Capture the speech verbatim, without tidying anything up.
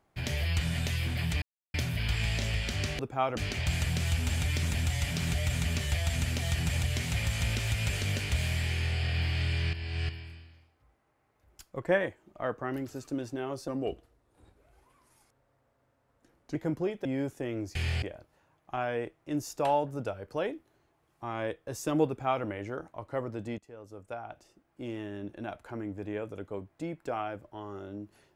The powder. Okay, our priming system is now assembled. To complete the few things yet, I installed the die plate, I assembled the powder measure. I'll cover the details of that in an upcoming video that'll go deep dive on